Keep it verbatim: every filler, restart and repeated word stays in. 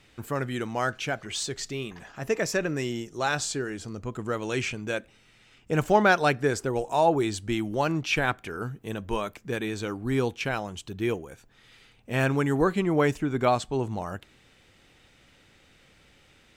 in front of you to Mark chapter sixteen. I think I said in the last series on the book of Revelation that in a format like this, there will always be one chapter in a book that is a real challenge to deal with. And when you're working your way through the Gospel of Mark,